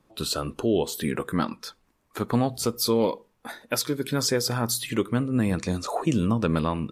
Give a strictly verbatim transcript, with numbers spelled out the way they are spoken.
statusen på styrdokument. För på något sätt så, jag skulle väl kunna säga så här att styrdokumenten är egentligen skillnaden mellan